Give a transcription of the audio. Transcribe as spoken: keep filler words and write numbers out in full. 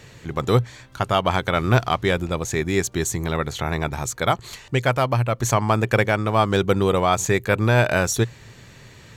පිළිබඳව කතා බහ කරන්න අපි අද දවසේදී S B S සිංහල වැඩසටහනෙන් අදහස් කරා. මේ කතා බහට අපි සම්බන්ධ කරගන්නවා මෙල්බන් නුවර වාසය කරන